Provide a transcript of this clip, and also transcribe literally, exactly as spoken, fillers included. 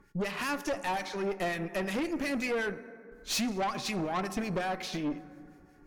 You have to actually, and, and Hayden Panettiere, she want, she wanted to be back. She